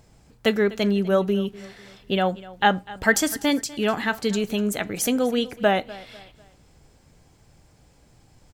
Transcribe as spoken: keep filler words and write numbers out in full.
the group, then you will be, you know, a participant. You don't have to do things every single week, but